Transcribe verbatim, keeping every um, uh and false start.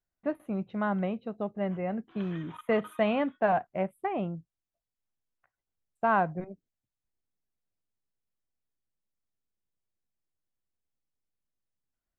Assim, ultimamente eu tô aprendendo que sessenta é cem, sabe?